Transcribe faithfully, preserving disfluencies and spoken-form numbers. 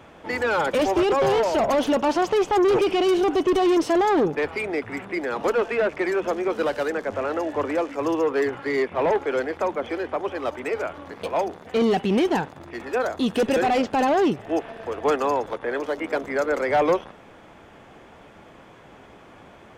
Cristina, ¿es cierto eso? ¿Os lo pasasteis también que queréis repetir hoy en Salou? De cine, Cristina. Buenos días, queridos amigos de la cadena catalana. Un cordial saludo desde Salou, pero en esta ocasión estamos en La Pineda, de Salou. ¿En La Pineda? Sí, señora. ¿Y qué preparáis ¿Sí? para hoy? Uf, pues bueno, pues tenemos aquí cantidad de regalos.